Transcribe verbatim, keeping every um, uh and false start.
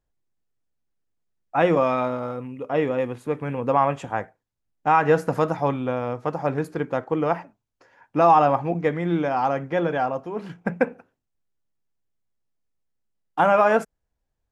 ايوه ايوه ايوه، بس سيبك منه، ده ما عملش حاجه. قعد يا اسطى، فتحوا ال... فتحوا الهيستوري بتاع كل واحد، لقوا على محمود جميل على الجاليري على طول. انا بقى يا اسطى